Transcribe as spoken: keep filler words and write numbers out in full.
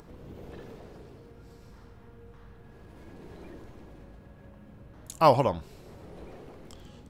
Oh, hold on.